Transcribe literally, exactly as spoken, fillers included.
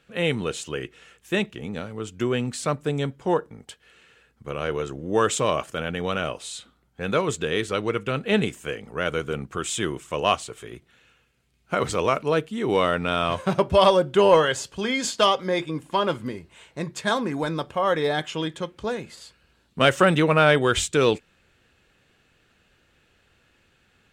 aimlessly, thinking I was doing something important. But I was worse off than anyone else. In those days, I would have done anything rather than pursue philosophy. I was a lot like you are now. Apollodorus, please stop making fun of me and tell me when the party actually took place. My friend, you and I were still